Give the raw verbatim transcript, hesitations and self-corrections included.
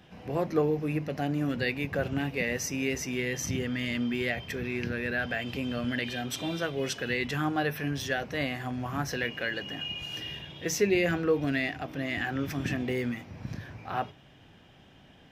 बहुत लोगों को ये पता नहीं होता है कि करना क्या है, सी ए C S C M A M B A actuaries वगैरह, बैंकिंग, गवर्नमेंट एग्ज़ाम्स, कौन सा कोर्स करें। जहाँ हमारे फ्रेंड्स जाते हैं हम वहाँ सेलेक्ट कर लेते हैं। इसीलिए हम लोगों ने अपने एनुअल फंक्शन डे में आप